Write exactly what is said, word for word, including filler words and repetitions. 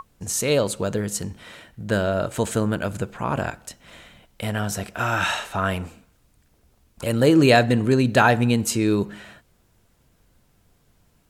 in sales, whether it's in the fulfillment of the product. And I was like, ah, fine. And lately I've been really diving into